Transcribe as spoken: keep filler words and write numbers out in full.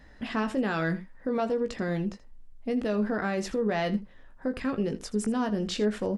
Half an hour, her mother returned, and though her eyes were red, her countenance was not uncheerful.